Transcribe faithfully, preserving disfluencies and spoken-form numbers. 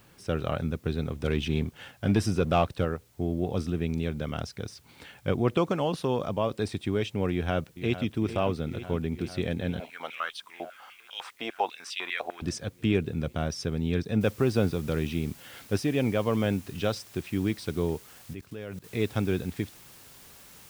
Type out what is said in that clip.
are in the prison of the regime. And this is a doctor who was living near Damascus. Uh, we're talking also about a situation where you have eighty-two thousand, according to C N N, a human rights group, of people in Syria who disappeared in the past seven years in the prisons of the regime. The Syrian government just a few weeks ago declared eight hundred fifty